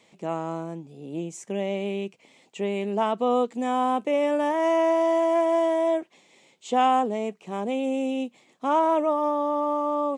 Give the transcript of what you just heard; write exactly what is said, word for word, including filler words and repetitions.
gan i sgreg, drillabog na biler, sialeb canu ar ôl